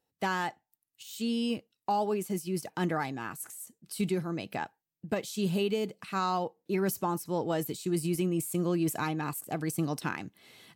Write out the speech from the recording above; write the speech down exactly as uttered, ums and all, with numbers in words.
that she always has used under eye masks to do her makeup, but she hated how irresponsible it was that she was using these single-use eye masks every single time.